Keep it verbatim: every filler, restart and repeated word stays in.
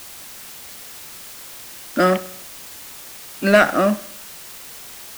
اه. لا اه.